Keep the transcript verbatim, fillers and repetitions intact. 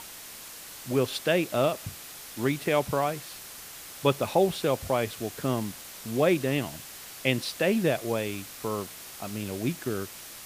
will stay up retail price, but the wholesale price will come way down and stay that way for, I mean, a week or